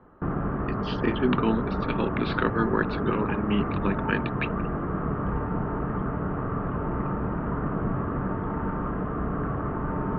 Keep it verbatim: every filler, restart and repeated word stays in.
Its stated goal is to help discover where to go and meet like-minded people.